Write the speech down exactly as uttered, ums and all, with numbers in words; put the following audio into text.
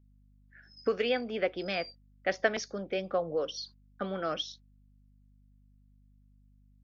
Podríem dir de Quimet que està més content que un gos, amb un os.